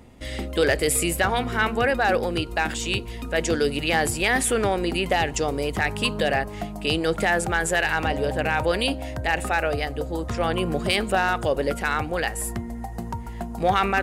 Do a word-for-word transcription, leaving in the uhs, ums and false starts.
دولت سیزدهم همواره بر امید بخشی و جلوگیری از یأس و ناامیدی در جامعه تاکید دارد که این نکته از منظر عملیات روانی در فرایند حکمرانی مهم و قابل تأمل است. محمد